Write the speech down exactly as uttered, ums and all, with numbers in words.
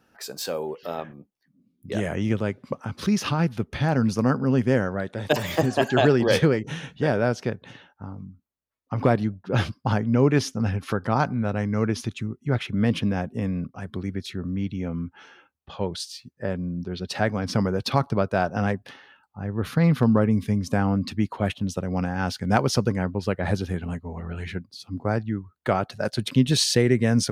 And so, um, yeah. yeah, you like, please hide the patterns that aren't really there, right? That is what you're really right. doing. Yeah, that's good. Um, I'm glad you, I noticed, and I had forgotten that I noticed that you, you actually mentioned that in, I believe it's your Medium posts, and there's a tagline somewhere that talked about that. And I, I refrain from writing things down to be questions that I want to ask. And that was something I was like, I hesitated. I'm like, oh, I really should. So I'm glad you got to that. So can you just say it again so